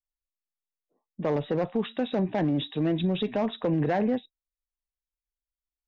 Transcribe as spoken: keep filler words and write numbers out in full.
De la seva fusta se'n fan instruments musicals com gralles,